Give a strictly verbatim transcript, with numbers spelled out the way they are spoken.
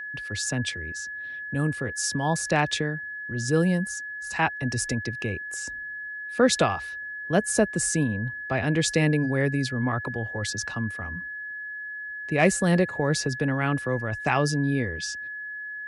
for centuries, known for its small stature, resilience, and distinctive gaits. First off, let's set the scene by understanding where these remarkable horses come from. The Icelandic horse has been around for over a thousand years,